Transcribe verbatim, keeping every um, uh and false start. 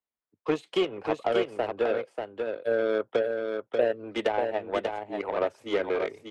พุชกินครับอเล็กซานเดอร์เออเป็นเป็นบิดาแห่งวรรณคดีของรัสเซียเลย